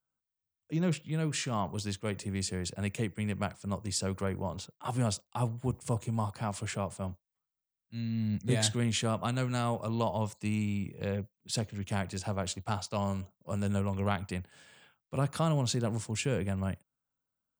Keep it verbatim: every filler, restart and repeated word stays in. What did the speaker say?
You know, you know, Sharp was this great T V series, and they keep bringing it back for not these so great ones. I'll be honest, I would fucking mark out for a Sharp film. Mm, Big yeah. screen Sharp. I know now a lot of the uh, secondary characters have actually passed on, and they're no longer acting. But I kind of want to see that ruffled shirt again, mate.